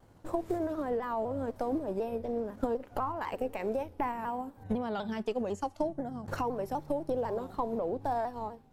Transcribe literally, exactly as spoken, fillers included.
Khúc đó nó hơi lâu, hơi tốn thời gian cho nên là hơi có lại cái cảm giác đau á. Nhưng mà lần hai chị có bị sốc thuốc nữa không? Không bị sốc thuốc, chỉ là nó không đủ tê thôi.